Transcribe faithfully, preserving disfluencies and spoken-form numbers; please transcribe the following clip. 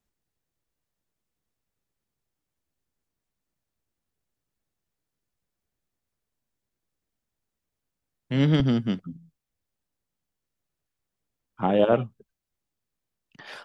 हम्म हम्म हम्म हम्म, हम्म। हाँ यार।